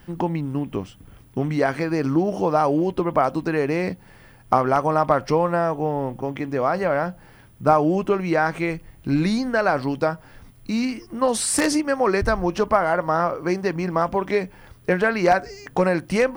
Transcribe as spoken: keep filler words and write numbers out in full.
Cinco minutos. Un viaje de lujo, da gusto, prepara tu tereré, habla con la patrona, con, con quien te vaya, ¿verdad? Da gusto el viaje, linda la ruta. Y no sé si me molesta mucho pagar más, veinte mil más, porque en realidad con el tiempo